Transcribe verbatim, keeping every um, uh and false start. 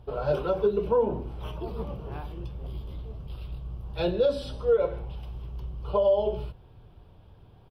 But I had nothing to prove. And this script called